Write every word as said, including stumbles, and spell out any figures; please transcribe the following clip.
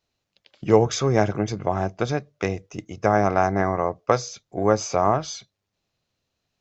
Jooksujärgmised vahetused peeti Ida- ja Lääne-Euroopas, U S A's